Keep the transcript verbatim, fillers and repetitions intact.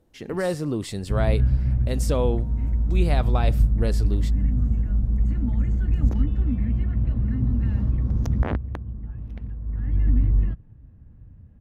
resolutions, right? And so we have life resolutions.